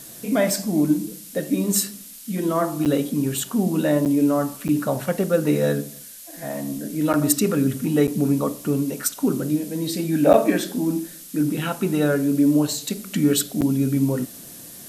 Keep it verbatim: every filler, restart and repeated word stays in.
Like my school, that means you'll not be liking your school and you'll not feel comfortable there and you'll not be stable. You'll feel like moving out to next school. But you, when you say you love your school, you'll be happy there. You'll be more stick to your school. You'll be more